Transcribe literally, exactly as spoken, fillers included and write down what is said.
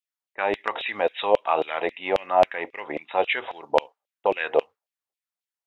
kaj proksimeco al la regiona kaj provinca ĉefurbo, Toledo.